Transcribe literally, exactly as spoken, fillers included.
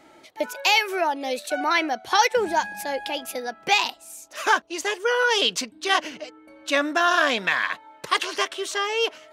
But everyone knows Jemima Puddle Duck cakes are the best. Ha! Is that right? J Jemima Puddle Duck, you say?